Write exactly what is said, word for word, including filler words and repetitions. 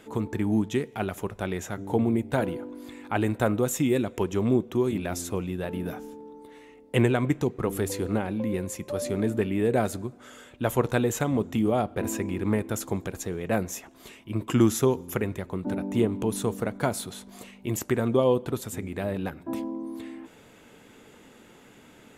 contribuye a la fortaleza comunitaria, alentando así el apoyo mutuo y la solidaridad. En el ámbito profesional y en situaciones de liderazgo, la fortaleza motiva a perseguir metas con perseverancia, incluso frente a contratiempos o fracasos, inspirando a otros a seguir adelante.